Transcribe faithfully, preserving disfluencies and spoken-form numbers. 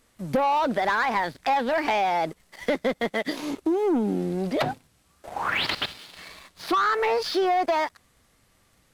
dog that I have ever had. mm. Farmers hear that